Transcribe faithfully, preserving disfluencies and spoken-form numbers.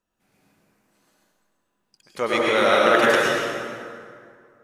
Tu avevi quella, quella che ti